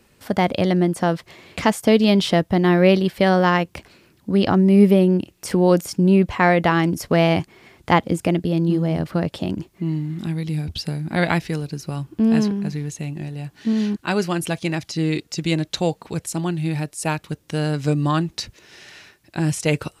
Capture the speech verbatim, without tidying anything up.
for that element of custodianship. And I really feel like we are moving towards new paradigms where that is going to be a new way of working. Mm, I really hope so. I, I feel it as well, mm. as as we were saying earlier. Mm. I was once lucky enough to to be in a talk with someone who had sat with the Vermont uh, stake,